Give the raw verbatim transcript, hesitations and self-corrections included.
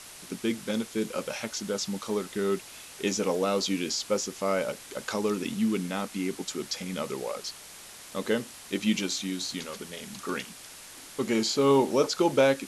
The big benefit of a hexadecimal color code is it allows you to specify a, a color that you would not be able to obtain otherwise. Okay? If you just use, you know, the name green. Okay, so let's go back